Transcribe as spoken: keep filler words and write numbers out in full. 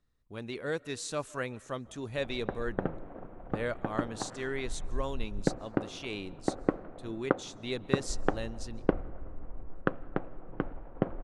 When the earth is suffering from too heavy a burden, there are mysterious groanings of the shades, to which the abyss lends an